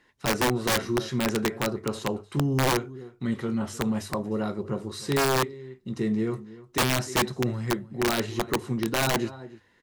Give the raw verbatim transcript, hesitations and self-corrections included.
fazer os ajustes mais adequados para sua altura, uma inclinação mais favorável para você, entendeu? Tem assento com regulagem de profundidade,